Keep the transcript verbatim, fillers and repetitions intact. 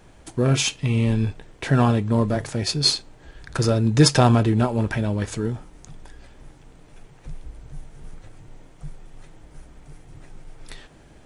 brush and turn on ignore back faces, because this time I do not want to paint all the way through.